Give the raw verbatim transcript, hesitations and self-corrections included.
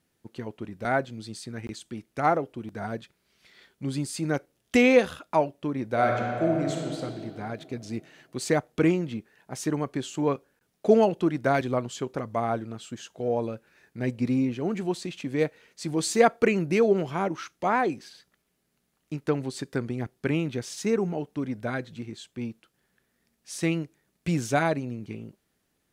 o que é autoridade, nos ensina a respeitar a autoridade, nos ensina a ter autoridade com responsabilidade, quer dizer, você aprende a ser uma pessoa com autoridade lá no seu trabalho, na sua escola, na igreja, onde você estiver. Se você aprendeu a honrar os pais, então você também aprende a ser uma autoridade de respeito, sem pisar em ninguém.